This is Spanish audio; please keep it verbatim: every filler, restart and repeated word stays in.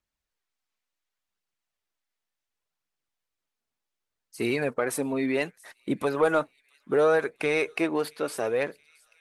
Sí, me parece muy bien. Y pues bueno, brother, qué, qué gusto saber